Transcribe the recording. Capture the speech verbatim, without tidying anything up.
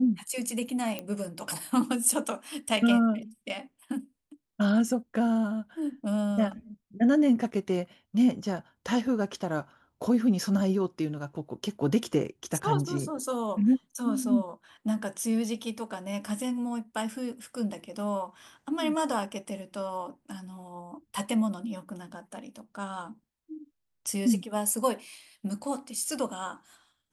うん。太刀打ちできない部分とかをちょっと体験したりあして。あ、ああ、そっか。うじゃあ、ん。ななねんかけて、ね、じゃあ、台風が来たら、こういう風に備えようっていうのが、ここ結構できてきた感じ。そうそうそうそう。うん、そううん。そう。なんか梅雨時期とかね、風もいっぱい吹吹くんだけど、あんまりうん。窓開けてると、あの、建物に良くなかったりとか、梅雨時うん。期はすごい、向こうって湿度が